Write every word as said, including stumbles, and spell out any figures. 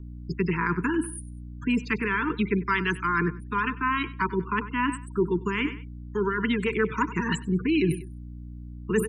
It's good to have with us. Please check it out. You can find us on Spotify, Apple Podcasts, Google Play, or wherever you get your podcasts. And please